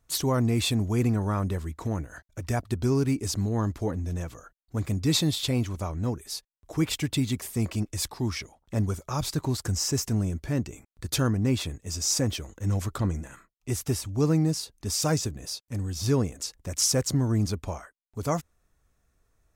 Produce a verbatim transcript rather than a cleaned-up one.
To our nation waiting around every corner, adaptability is more important than ever. When conditions change without notice, quick strategic thinking is crucial. And with obstacles consistently impending, determination is essential in overcoming them. It's this willingness, decisiveness, and resilience that sets Marines apart. With our